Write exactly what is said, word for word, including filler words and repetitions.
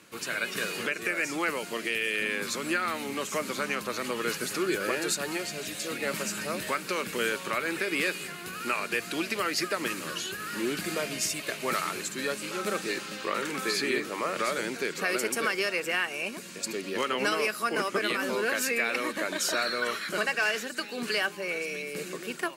Muchas gracias. Verte días. de nuevo, porque son ya unos cuantos años pasando por este estudio. ¿eh? ¿Cuántos años has dicho que han pasado? ¿Cuántos? Pues probablemente diez. No, de tu última visita menos. Mi última visita, bueno, al estudio aquí yo creo que probablemente sí, diez o más. Probablemente. Os habéis hecho mayores ya, ¿eh? Estoy viejo. Bueno, uno, no, viejo no, pero viejo, maduro, cascado, sí. cansado. Bueno, acaba de ser tu cumple hace poquito.